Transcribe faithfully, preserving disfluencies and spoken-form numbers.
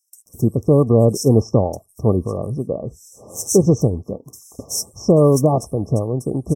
Keep a thoroughbred in a stall twenty-four hours a day. It's the same thing. So that's been challenging to